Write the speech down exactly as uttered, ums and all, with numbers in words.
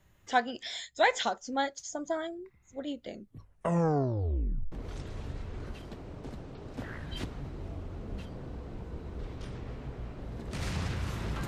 Talking, do I talk too much sometimes? What do you think? Oh.